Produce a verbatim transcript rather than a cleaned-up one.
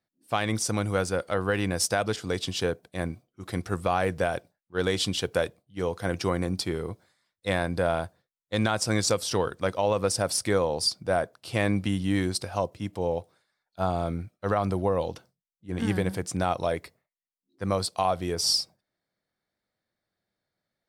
finding someone who has a, already an established relationship and who can provide that relationship that you'll kind of join into, and uh, and not selling yourself short. Like, all of us have skills that can be used to help people um, around the world, you know, mm. even if it's not like the most obvious